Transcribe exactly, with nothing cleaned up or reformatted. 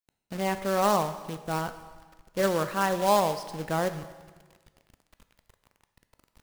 And after all, he thought, there were high walls to the garden.